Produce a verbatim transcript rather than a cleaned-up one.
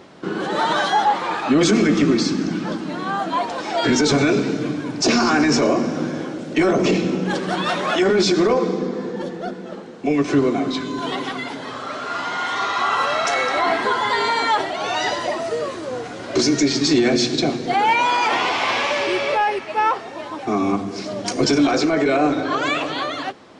요즘 느끼고 있습니다. 그래서 저는 차 안에서 이렇게 이런 식으로 몸을 풀고 나오죠. 무슨 뜻인지 이해하시죠? 네! 이뻐 이뻐! 어, 어쨌든 마지막이라